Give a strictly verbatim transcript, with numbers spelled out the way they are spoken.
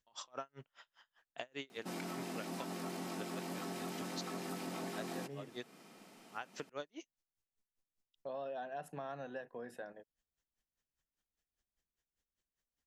مؤخرا قاري الكتاب العقاب جميل. قريت، عارف الرواية دي؟ اه يعني اسمع عنها اللي هي كويسه يعني.